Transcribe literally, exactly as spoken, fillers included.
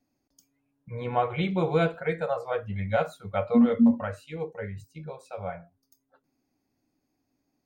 Не могли бы вы открыто назвать делегацию, которая попросила провести голосование?